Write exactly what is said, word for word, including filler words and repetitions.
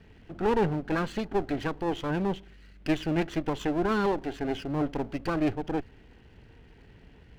Folklore es un clásico que ya todos sabemos que es un éxito asegurado, que se le sumó el Tropical y es otro